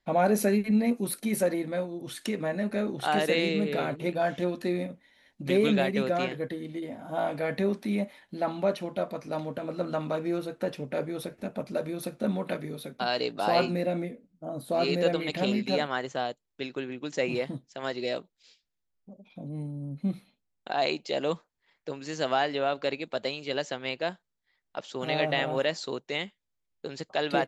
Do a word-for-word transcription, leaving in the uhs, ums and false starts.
हमारे शरीर ने उसकी शरीर में उसके मैंने कहा उसके अरे शरीर में गांठे गांठे होते हुए। दे बिल्कुल गांठें मेरी होती गांठ हैं। गठीली है, हाँ गांठें होती है। लंबा छोटा पतला मोटा, मतलब लंबा भी हो सकता है, छोटा भी हो सकता है, पतला भी हो सकता है, मोटा भी हो सकता है। अरे स्वाद भाई, मेरा मी, हाँ, स्वाद ये तो मेरा तुमने मीठा खेल मीठा। दिया हमारे साथ। बिल्कुल बिल्कुल सही है, समझ गए अब। हम्म, आई चलो, तुमसे सवाल जवाब करके पता ही नहीं चला समय का। अब सोने का हाँ टाइम हो रहा है, हाँ। सोते हैं। तुमसे कल बात